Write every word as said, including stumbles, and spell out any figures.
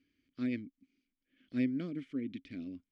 I am, I am not afraid to tell.